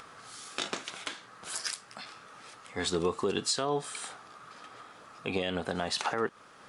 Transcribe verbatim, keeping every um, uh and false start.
Here's the booklet itself, again with a nice pirate